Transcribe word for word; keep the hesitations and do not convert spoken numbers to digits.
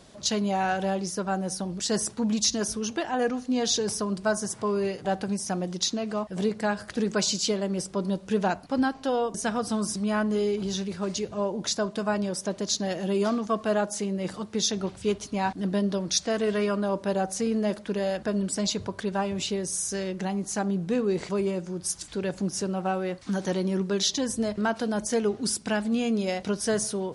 Świadczenia realizowane są przez publiczne służby, ale również są dwa zespoły ratownictwa medycznego w Rykach, których właścicielem jest podmiot prywatny. Ponadto zachodzą zmiany, jeżeli chodzi o ukształtowanie ostateczne rejonów operacyjnych. Od pierwszego kwietnia będą cztery rejony operacyjne, które w pewnym sensie pokrywają się z granicami byłych województw, które funkcjonowały na terenie Lubelszczyzny. Ma to na celu usprawnienie procesu